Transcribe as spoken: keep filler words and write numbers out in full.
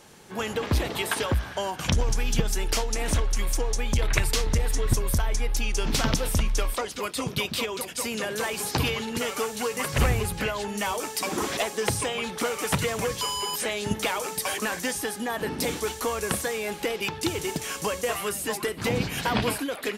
Window check yourself on uh, warriors and Conans. Hope euphoria can slow dance with society. The driver seat, the first one to get killed. Seen a light-skinned nigga with his brains blown out at the same burger stand with same gout. Now this is not a tape recorder saying that he did it, but ever since that day I was looking